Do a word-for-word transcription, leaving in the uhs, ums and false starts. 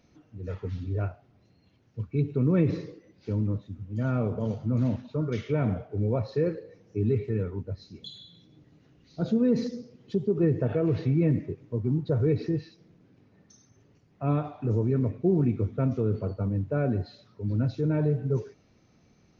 de la comunidad. Porque esto no es que a unos iluminados, vamos, no, no, son reclamos, como va a ser el eje de la Ruta siete. A su vez, yo tengo que destacar lo siguiente, porque muchas veces a los gobiernos públicos, tanto departamentales como nacionales, lo